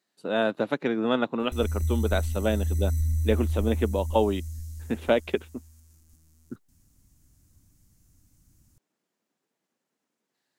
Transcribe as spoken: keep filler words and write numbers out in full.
انت فاكر زمان كنا نحضر الكرتون بتاع السبانخ ده، اللي ياكل سبانخ يبقى قوي؟ فاكر؟